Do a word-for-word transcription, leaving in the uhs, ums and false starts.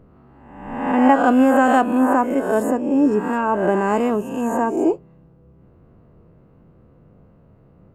अंडा कम या ज़्यादा अपने हिसाब से कर सकते हैं, जितना आप बना रहे हैं उसके हिसाब से।